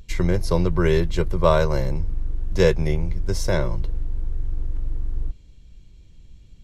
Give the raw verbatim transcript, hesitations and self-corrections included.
instruments on the bridge of the violin, deadening the sound.